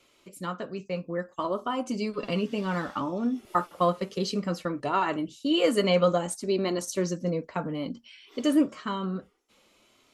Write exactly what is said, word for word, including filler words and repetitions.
It's not that we think we're qualified to do anything on our own. Our qualification comes from God, and he has enabled us to be ministers of the new covenant. It doesn't come